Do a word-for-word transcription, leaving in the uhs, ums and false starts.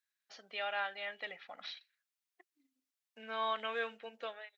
sentí ahora alguien en el teléfono. No, no veo un punto medio.